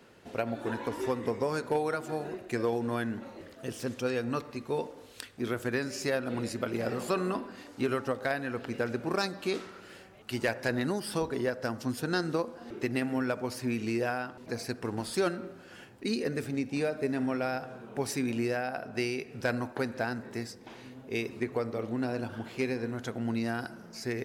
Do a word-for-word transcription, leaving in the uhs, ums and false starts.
Compramos con estos fondos dos ecógrafos, quedó uno en el Centro de Diagnóstico y Referencia en la Municipalidad de Osorno y el otro acá en el Hospital de Purranque, que ya están en uso, que ya están funcionando. Tenemos la posibilidad de hacer promoción y, en definitiva, tenemos la posibilidad de darnos cuenta antes eh, de cuando alguna de las mujeres de nuestra comunidad se